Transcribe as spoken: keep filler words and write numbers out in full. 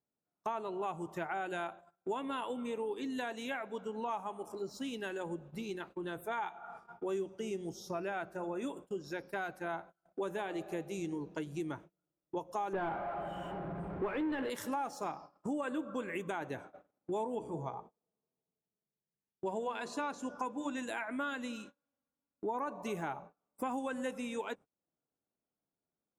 قال الله تعالى: وما أمروا إلا ليعبدوا الله مخلصين له الدين حنفاء ويقيموا الصلاة ويؤتوا الزكاة وذلك دين القيمة. وقال: وإن الإخلاص هو لب العبادة وروحها، وهو أساس قبول الأعمال وردها، فهو الذي يؤدي